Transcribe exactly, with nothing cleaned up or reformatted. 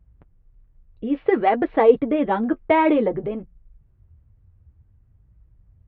इस वैबसाइट दे रंग भैड़े लगदे न।